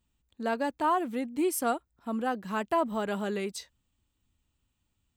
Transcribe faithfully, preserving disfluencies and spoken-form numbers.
लगातार वृद्धिसँ हमरा घाटा भऽ रहल अछि।